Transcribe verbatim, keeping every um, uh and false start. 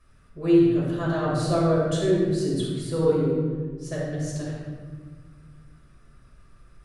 "We have had our sorrow too since we saw you," said Mister